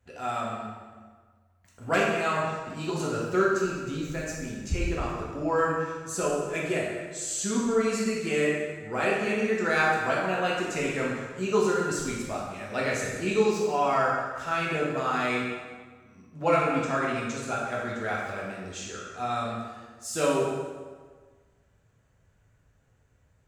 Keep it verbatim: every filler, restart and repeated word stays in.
Um, right now, the Eagles are the thirteenth defense being taken off the board. So again, super easy to get right at the end of your draft, right when I like to take them. Eagles are in the sweet spot, man. Like I said, Eagles are kind of my, what I'm going to be targeting in just about every draft that I'm in this year. Um, so